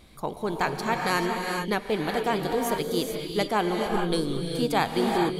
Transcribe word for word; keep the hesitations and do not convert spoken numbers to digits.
ของคนต่างชาตินั้นนับเป็นมาตรการกระตุ้นเศรษฐกิจและการลงทุนหนึ่งที่จะดึงดูด